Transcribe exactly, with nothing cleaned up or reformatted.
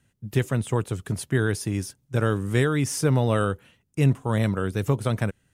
different sorts of conspiracies that are very similar in parameters. They focus on kind of